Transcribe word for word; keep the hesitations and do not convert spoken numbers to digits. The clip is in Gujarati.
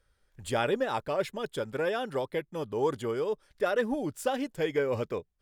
જ્યારે મેં આકાશમાં ચંદ્રયાન રોકેટનો દોર જોયો ત્યારે હું ઉત્સાહિત થઈ ગયો હતો.